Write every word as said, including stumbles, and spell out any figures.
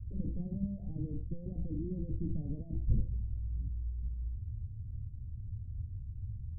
Su padre adoptó el apellido de su padrastro.